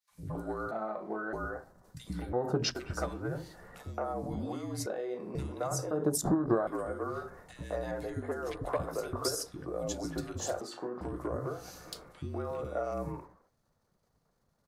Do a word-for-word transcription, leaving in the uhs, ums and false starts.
were, uh, were able to jerk some of it. Uh, we use a non-insulated screwdriver and a pair of crosscut clips, uh, which is attached to the screwdriver. We'll um,